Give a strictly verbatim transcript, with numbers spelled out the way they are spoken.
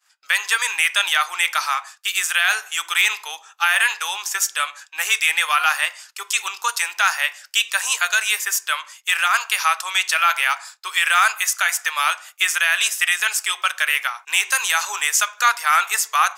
Benjamin Netanyahu ने कहा कि इजरायल यूक्रेन को आयरन डोम सिस्टम नहीं देने वाला है क्योंकि उनको चिंता है कि कहीं अगर ये सिस्टम ईरान के हाथों में चला गया तो ईरान इसका इस्तेमाल इजरायली सिटीजन्स के ऊपर करेगा। नेतन्याहू ने सबका ध्यान इस बात